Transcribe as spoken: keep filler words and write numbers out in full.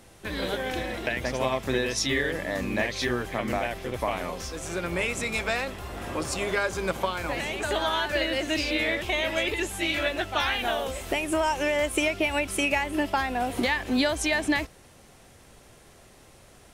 Thanks, Thanks a lot for this year, and next year we're coming back for the finals. This is an amazing event. We'll see you guys in the finals. Thanks a lot for this year. Can't wait to see you in the finals. Thanks a lot for this year. Can't wait to see you guys in the finals. Yeah, you'll see us next.